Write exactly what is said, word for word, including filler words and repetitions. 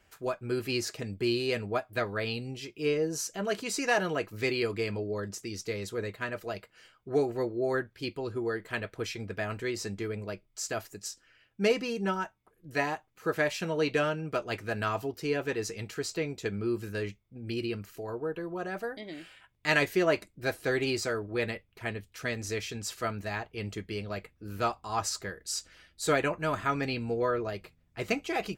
what movies can be and what the range is. And like you see that in like video game awards these days, where they kind of like will reward people who are kind of pushing the boundaries and doing like stuff that's maybe not that professionally done, but like the novelty of it is interesting to move the medium forward or whatever. Mm-hmm. And I feel like the thirties are when it kind of transitions from that into being like the Oscars. So I don't know how many more, like, I think Jackie